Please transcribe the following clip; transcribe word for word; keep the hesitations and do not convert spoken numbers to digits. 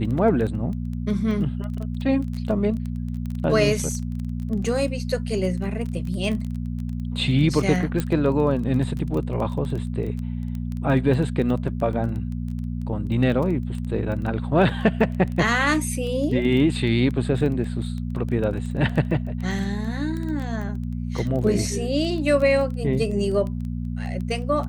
inmuebles, ¿no? Uh-huh. Sí, también. Pues yo he visto que les va rete bien. Sí, o porque sea... ¿qué crees que luego en, en ese tipo de trabajos, este, hay veces que no te pagan con dinero y pues te dan algo? Ah, ¿sí? Sí, sí, pues se hacen de sus propiedades. Ah, ¿cómo pues ves? Sí, yo veo que, sí. Digo, tengo